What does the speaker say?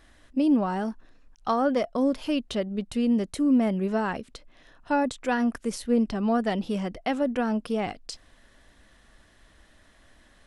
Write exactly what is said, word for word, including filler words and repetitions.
Meanwhile, all the old hatred between the two men revived. Herd drank this winter more than he had ever drunk yet.